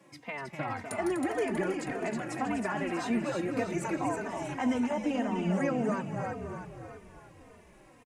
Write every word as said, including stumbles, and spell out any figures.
Pants on. And they're really a go-to. And what's funny about it is you will. You'll get these at home, and then you'll be in a real run.